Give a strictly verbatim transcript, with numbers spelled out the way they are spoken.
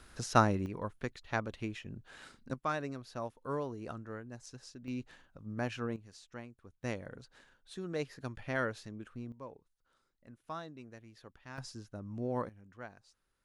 society or fixed habitation, finding himself early under a necessity of measuring his strength with theirs, soon makes a comparison between both, and finding that he surpasses them more in address